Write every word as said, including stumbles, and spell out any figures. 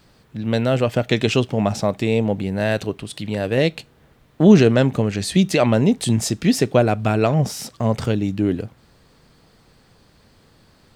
Maintenant, je dois faire quelque chose pour ma santé, mon bien-être, tout ce qui vient avec. Ou je m'aime comme je suis. Tu sais, à un moment donné, tu ne sais plus c'est quoi la balance entre les deux, là.